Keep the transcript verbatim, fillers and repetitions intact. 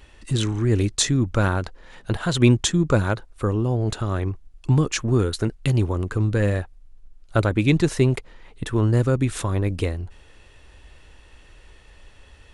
is really too bad, and has been too bad for a long time, much worse than anyone can bear, and I begin to think it will never be fine again.